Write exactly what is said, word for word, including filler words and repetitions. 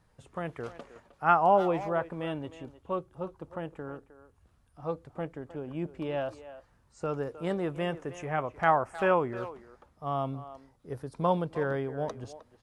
this printer. I always recommend that you hook, hook the printer, hook the printer to a U P S, so that in the event that you have a power failure, um, if it's momentary, it won't just